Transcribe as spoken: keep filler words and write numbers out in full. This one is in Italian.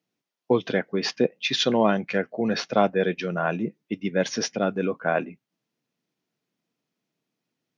Oltre a queste ci sono anche alcune strade regionali e diverse strade locali.